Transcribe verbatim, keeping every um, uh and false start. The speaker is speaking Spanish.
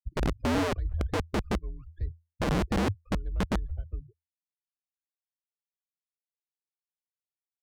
el paisaje que produce problemas de desarrollo.